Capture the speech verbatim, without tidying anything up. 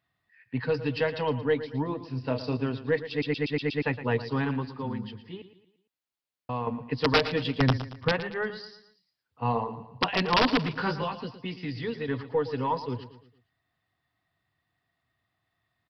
because the gentle breaks roots and stuff. So there's rich life. So animals go in to feed. Um, it's a refuge against predators. Um, but and also because lots of species use it, of course, it also